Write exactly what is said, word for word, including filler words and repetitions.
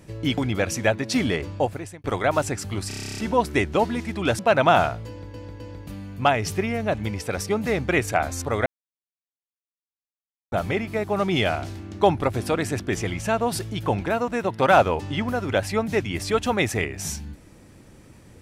y Universidad de Chile ofrecen programas exclusivos de doble titulación Panamá. Maestría en Administración de Empresas, programa América Economía, con profesores especializados y con grado de doctorado y una duración de dieciocho meses.